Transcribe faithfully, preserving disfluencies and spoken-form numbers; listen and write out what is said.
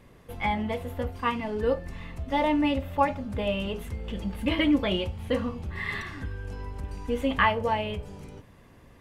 And this is the final look that I made for today. It's, it's getting late, so using eye white